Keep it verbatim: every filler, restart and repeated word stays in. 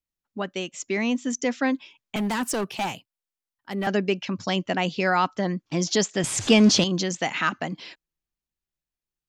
What they experience is different, and that's okay. Another big complaint that I hear often is just the skin changes that happen.